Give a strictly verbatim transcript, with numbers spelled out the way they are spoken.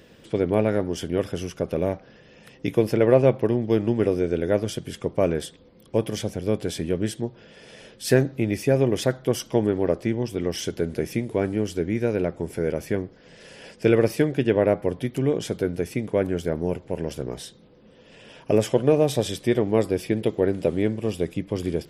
de Málaga, Monseñor Jesús Catalá, y concelebrada por un buen número de delegados episcopales, otros sacerdotes y yo mismo, se han iniciado los actos conmemorativos de los setenta y cinco años de vida de la Confederación, celebración que llevará por título setenta y cinco años de amor por los demás. A las jornadas asistieron más de ciento cuarenta miembros de equipos directivos